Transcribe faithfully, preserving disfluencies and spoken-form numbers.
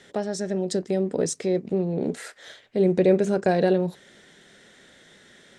Pasase hace mucho tiempo, es que, mm, el imperio empezó a caer a lo mejor